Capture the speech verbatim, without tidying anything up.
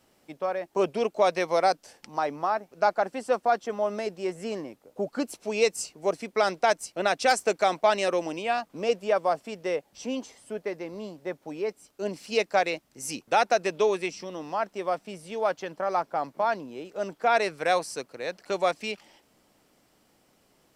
Păduri cu adevărat mai mari. Dacă ar fi să facem o medie zilnică, cu câți puieți vor fi plantați în această campanie în România, media va fi de cinci sute de mii de puieți în fiecare zi. Data de douăzeci și unu martie va fi ziua centrală a campaniei, în care vreau să cred că va fi